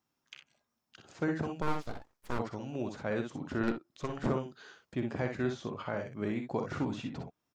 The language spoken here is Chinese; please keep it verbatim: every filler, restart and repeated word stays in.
分生包载，造成木材组织增生，并开始损害维管束系统。